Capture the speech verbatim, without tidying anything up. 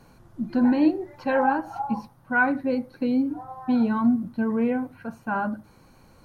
The main terrace is privately beyond the rear facade.